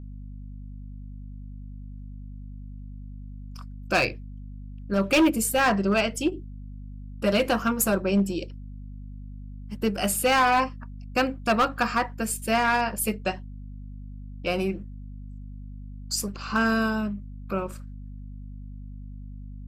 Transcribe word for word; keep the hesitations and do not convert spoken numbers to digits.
طيب لو كانت الساعة دلوقتي تلاتة وخمسة وأربعين دقيقة، هتبقى الساعة كم تبقى حتى الساعة ستة؟ يعني سبحان برافو.